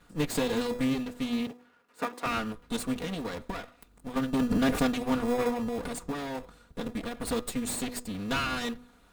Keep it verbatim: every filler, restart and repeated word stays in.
Nick said it'll be in the feed sometime this week anyway, but we're going to do the nineteen ninety-one Royal Rumble as well. That'll be episode two sixty-nine.